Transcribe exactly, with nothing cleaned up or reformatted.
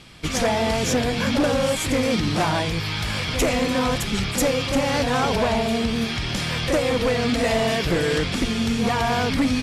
Treasure most in life cannot be taken away. There will never be a